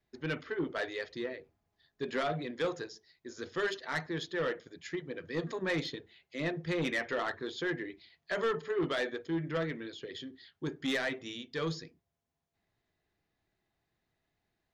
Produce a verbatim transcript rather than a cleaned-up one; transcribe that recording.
has been approved by the F D A. The drug, Inviltus, is the first ocular steroid for the treatment of inflammation and pain after ocular surgery ever approved by the Food and Drug Administration with B I D dosing.